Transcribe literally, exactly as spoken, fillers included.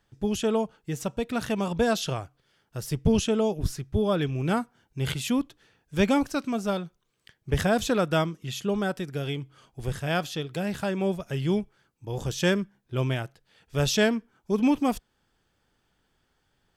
הסיפור שלו יספק לכם הרבה השראה. הסיפור שלו הוא סיפור על אמונה, נחישות וגם קצת מזל. בחייו של אדם יש לא מעט אתגרים, ובחייו של גיא חיימוב היו, ברוך השם, לא מעט. והשם הוא דמות מפתיעה.